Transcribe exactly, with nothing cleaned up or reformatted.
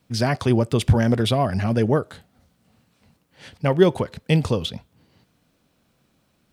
exactly what those parameters are and how they work. Now, real quick, in closing,